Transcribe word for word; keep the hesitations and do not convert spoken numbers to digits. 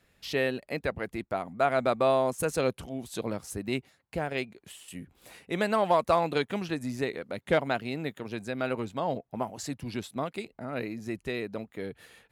Shell, interprété par Barababar. Ça se retrouve sur leur C D Carreg Su. Et maintenant, on va entendre, comme je le disais, ben, Cœur Marine. Comme je le disais, malheureusement, on, on s'est tout juste manqué. Hein? Ils étaient donc... Euh,